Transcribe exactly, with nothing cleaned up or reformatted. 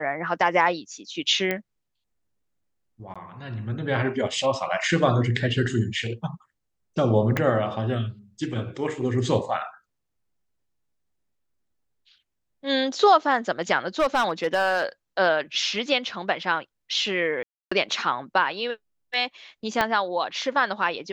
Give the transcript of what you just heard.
人，然后大家一起去吃。哇，那你们那边还是比较潇洒的，吃饭都是开车出去吃的。在我们这儿好像基本多数都是做饭。嗯，做饭怎么讲呢？做饭我觉得呃时间成本上是有点长吧，因为因为你想想我吃饭的话也就